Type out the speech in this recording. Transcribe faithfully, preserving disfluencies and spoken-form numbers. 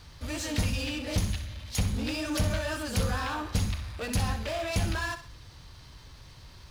Vision the evening, me whoever else is around, when that baby